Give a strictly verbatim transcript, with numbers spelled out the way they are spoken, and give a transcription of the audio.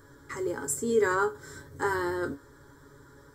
مرحلة قصيرة. آه